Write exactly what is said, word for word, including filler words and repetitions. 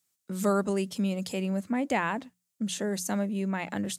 verbally communicating with my dad. I'm sure some of you might under-